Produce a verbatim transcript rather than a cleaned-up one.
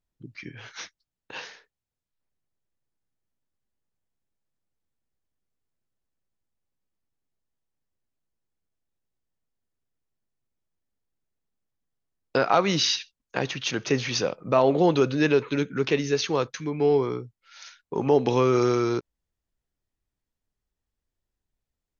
Donc, euh, euh, ah oui, ah tu, tu l'as peut-être vu ça. Bah en gros, on doit donner notre lo- localisation à tout moment euh, aux membres. euh,